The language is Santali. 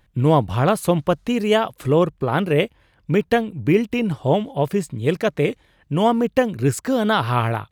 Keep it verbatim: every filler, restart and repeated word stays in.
ᱱᱚᱶᱟ ᱵᱷᱟᱲᱟ ᱥᱚᱢᱯᱚᱛᱛᱤ ᱨᱮᱭᱟᱜ ᱯᱷᱞᱳᱨ ᱯᱞᱟᱱ ᱨᱮ ᱢᱤᱫᱴᱟᱝ ᱵᱤᱞᱴᱼᱤᱱ ᱦᱳᱢ ᱚᱯᱷᱤᱥ ᱧᱮᱞ ᱠᱟᱛᱮ ᱱᱚᱶᱟ ᱢᱤᱫᱴᱟᱝ ᱨᱟᱹᱥᱠᱟᱹ ᱟᱱᱟᱜ ᱦᱟᱦᱟᱲᱟᱜ ᱾